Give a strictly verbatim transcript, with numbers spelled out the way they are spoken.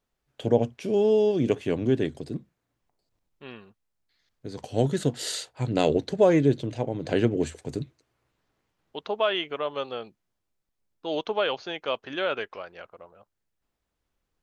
도로가 쭉 이렇게 연결돼 있거든. 음. 그래서 거기서 아, 나 오토바이를 좀 타고 한번 달려보고 싶거든. 오토바이 그러면은 또 오토바이 없으니까 빌려야 될 거 아니야, 그러면.